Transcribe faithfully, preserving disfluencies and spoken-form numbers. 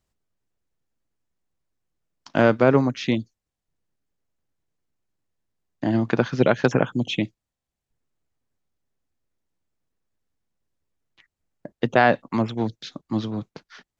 آه بقاله ماتشين. يعني هو كده خسر خسر اخر ماتشين. بتاع مظبوط مظبوط.